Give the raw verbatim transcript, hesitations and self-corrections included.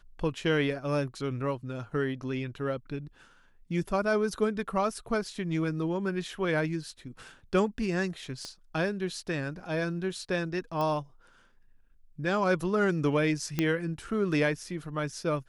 Pulcheria Alexandrovna hurriedly interrupted. You thought I was going to cross-question you in the womanish way I used to. Don't be anxious. I understand. I understand it all. Now I've learned the ways here, and truly I see for myself